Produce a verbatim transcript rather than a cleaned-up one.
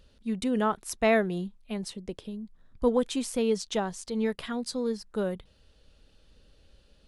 "You do not spare me," answered the king, "but what you say is just, and your counsel is good."